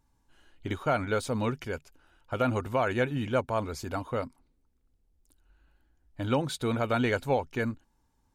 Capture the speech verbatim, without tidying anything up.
I det stjärnlösa mörkret hade han hört vargar yla på andra sidan sjön. En lång stund hade han legat vaken